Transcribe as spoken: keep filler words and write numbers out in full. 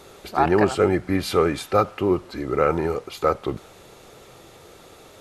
Njemu sam i pisao i statut i branio statut.